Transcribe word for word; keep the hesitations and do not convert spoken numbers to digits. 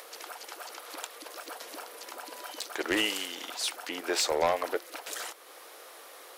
Could we speed this along a bit?